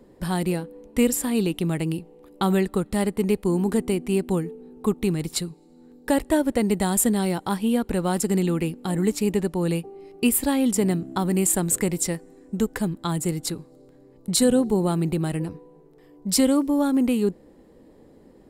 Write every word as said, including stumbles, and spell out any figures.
ഭാര്യ തിർസായിലേക്ക് മടങ്ങി. അവൾ കൊട്ടാരത്തിന്റെ പൂമുഖത്തെത്തിയപ്പോൾ കുട്ടി മരിച്ചു. കർത്താവ് തന്റെ ദാസനായ അഹിയ പ്രവാചകനിലൂടെ അരുളി ചെയ്തതുപോലെ ഇസ്രായേൽ ജനം അവനെ സംസ്കരിച്ച് ദുഃഖം ആചരിച്ചു. ജെറോബോവാമിന്റെ മരണം. ജെറോബോവാമിന്റെ യുദ്ധ